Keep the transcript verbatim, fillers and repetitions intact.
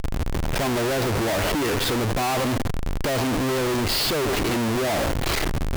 from the reservoir here, so the bottom doesn't really soak in water.